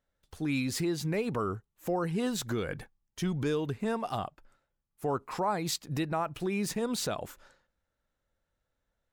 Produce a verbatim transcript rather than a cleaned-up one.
please his neighbor for his good, to build him up. For Christ did not please himself,